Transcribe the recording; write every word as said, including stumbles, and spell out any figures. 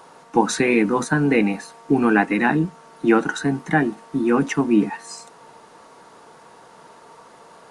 Posee dos andenes, uno lateral y otro central y ocho vías.